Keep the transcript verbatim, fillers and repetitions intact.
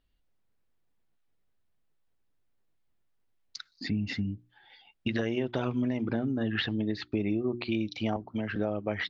Sim, sim. E daí eu tava me lembrando, né, justamente desse período que tinha algo que me ajudava bastante